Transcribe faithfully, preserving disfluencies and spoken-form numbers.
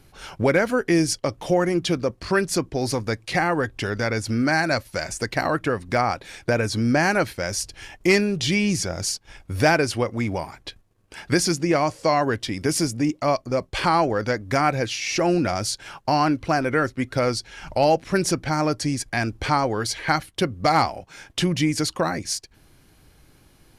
Whatever is according to the principles of the character that is manifest, the character of God that is manifest in Jesus, that is what we want. This is the authority. This is the uh, the power that God has shown us on planet Earth, because all principalities and powers have to bow to Jesus Christ.